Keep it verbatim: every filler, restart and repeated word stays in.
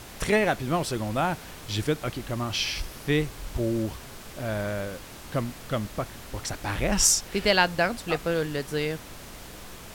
très rapidement au secondaire, j'ai fait « OK, comment je fais pour... Euh, comme, comme pas pour que ça paraisse. » Tu étais là-dedans, tu voulais ah. pas le dire?